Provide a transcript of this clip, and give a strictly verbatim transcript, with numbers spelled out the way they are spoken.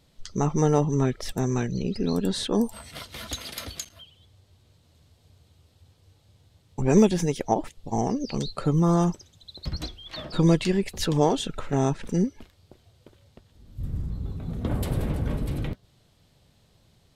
Machen wir noch mal zweimal Nägel oder so. Und wenn wir das nicht aufbauen, dann können wir, können wir direkt zu Hause craften.